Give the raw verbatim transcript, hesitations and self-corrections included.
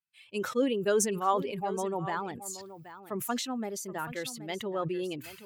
including those involved in hormonal balance. From functional medicine doctors to mental well-being and